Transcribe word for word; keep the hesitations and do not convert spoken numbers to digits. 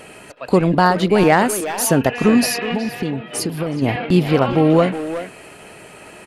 Corumbá de Goiás, Santa Cruz, Bonfim, Silvânia e Vila Boa.